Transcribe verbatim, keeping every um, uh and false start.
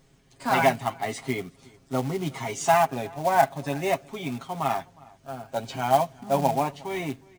ในการทำไอศครีมเราไม่มีใครทราบเลยเพราะว่าเขาจะเรียกผู้หญิงเข้ามาตอนเช้าเราบอกว่าช่วย